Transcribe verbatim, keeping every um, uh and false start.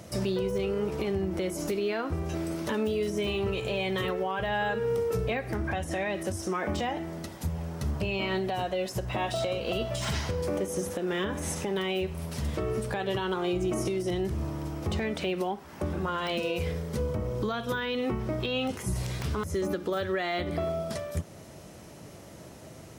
to be using in this video. I'm using an Iwata air compressor. It's a Smart Jet, and uh, there's the Pache H. This is the mask, and I've got it on a Lazy Susan turntable. My Bloodline inks. This is the Blood Red